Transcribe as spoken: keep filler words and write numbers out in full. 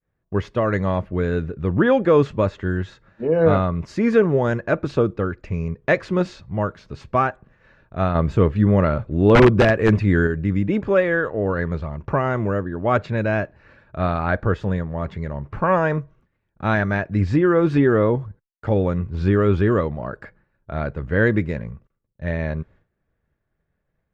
we're starting off with The Real Ghostbusters, yeah. um, Season one, Episode thirteen, Xmas Marks the Spot. Um, so if you want to load that into your D V D player or Amazon Prime, wherever you're watching it at, uh, I personally am watching it on Prime. I am at the zero zero colon zero zero mark uh, at the very beginning. And